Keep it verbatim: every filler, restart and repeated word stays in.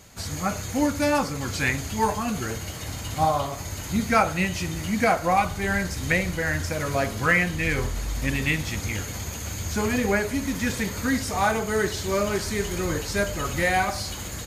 four thousand, we're saying four hundred. Uh, you've got an engine, you got rod bearings and main bearings that are like brand new in an engine here. So anyway, if you could just increase the idle very slowly, see if it'll accept our gas.